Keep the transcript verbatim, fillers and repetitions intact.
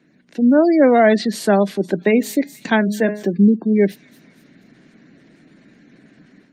Familiarize yourself with the basic concept of nuclear